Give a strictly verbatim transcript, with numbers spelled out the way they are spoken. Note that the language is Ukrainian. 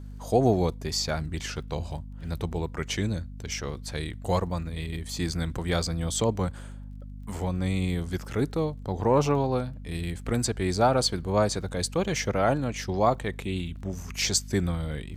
приховуватися, більше того. І на то були причини, те, що цей Корбан і всі з ним пов'язані особи, вони відкрито погрожували, і, в принципі, і зараз відбувається така історія, що реально чувак, який був частиною